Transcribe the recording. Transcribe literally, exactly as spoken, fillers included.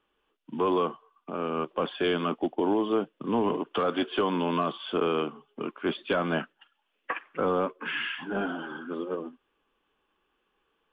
было э, посеяно кукурузы. Ну, традиционно у нас э, крестьяне э, э,